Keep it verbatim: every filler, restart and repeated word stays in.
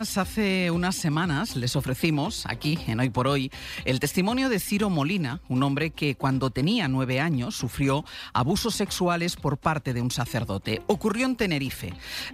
Hace unas semanas les ofrecimos, aquí en Hoy por Hoy, el testimonio de Ciro Molina, un hombre que cuando tenía nueve años sufrió abusos sexuales por parte de un sacerdote. Ocurrió en Tenerife.